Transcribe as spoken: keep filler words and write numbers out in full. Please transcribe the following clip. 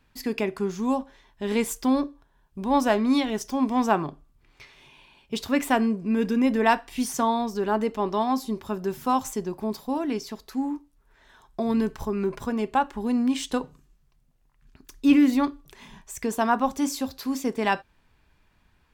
plus que quelques jours, restons bons amis, restons bons amants. Et je trouvais que ça me donnait de la puissance, de l'indépendance, une preuve de force et de contrôle, et surtout, on ne pre- me prenait pas pour une michto. Illusion. Ce que ça m'apportait surtout, c'était la